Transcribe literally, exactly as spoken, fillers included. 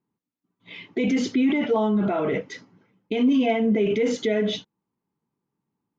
They disputed long about it. In the end they disjudged